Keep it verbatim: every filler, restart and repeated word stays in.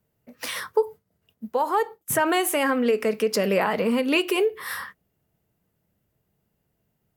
वो बहुत समय से हम लेकर के चले आ रहे हैं, लेकिन